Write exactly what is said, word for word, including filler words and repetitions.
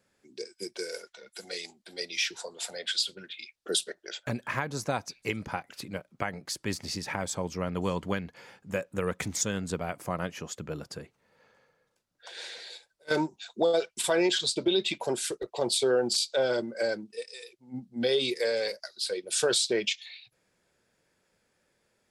the, the, the, the main the main issue from the financial stability perspective. And how does that impact, you know, banks, businesses, households around the world when the, there are concerns about financial stability? Um, well, financial stability conf- concerns um, um, may, uh, I would say, in the first stage,